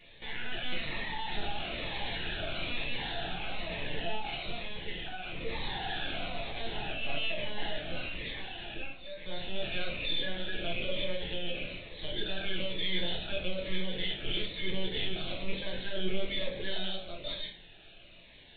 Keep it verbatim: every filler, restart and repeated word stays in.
विरोधी, पोलीस विरोधी, महापुरुषाच्या विरोधी असलेला